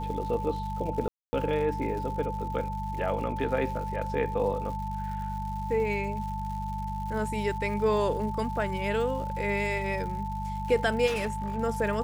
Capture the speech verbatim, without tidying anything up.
mucho. Los otros como que los redes y eso, pero pues bueno, ya uno empieza a distanciarse de todo, ¿no? Sí. No, sí, yo tengo un compañero eh, que también es, nos tenemos